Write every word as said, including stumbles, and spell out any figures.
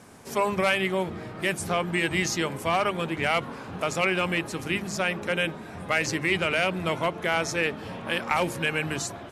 Frontreinigung. Jetzt haben wir diese Umfahrung und ich glaube, dass alle damit zufrieden sein können, weil sie weder Lärm noch Abgase aufnehmen müssen.